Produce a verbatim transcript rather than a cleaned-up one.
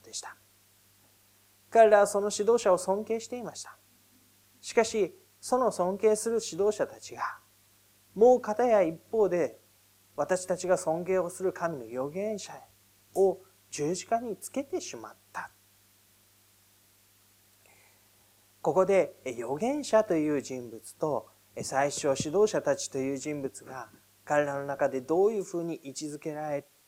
でした。彼らはその指導者を尊敬していました。しかし、その尊敬する指導者たちが、もう片や一方で、私たちが尊敬をする神の預言者を十字架につけてしまった。ここで預言者という人物と最初指導者たちという人物が彼らの中でどういうふうに位置づけられ